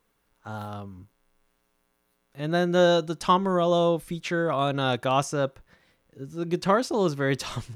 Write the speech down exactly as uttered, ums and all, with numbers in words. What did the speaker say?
Um, and then the the Tom Morello feature on uh, Gossip, the guitar solo is very Tom